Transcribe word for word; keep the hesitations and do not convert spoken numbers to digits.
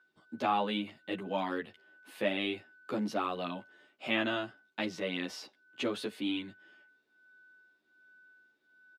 Dolly, Edouard, Faye, Gonzalo, Hannah, Isaias, Josephine,